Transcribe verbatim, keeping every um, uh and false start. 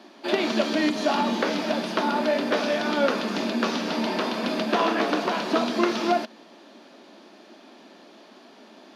Keep the beats up, that's starving millions. Don't let us wrap up with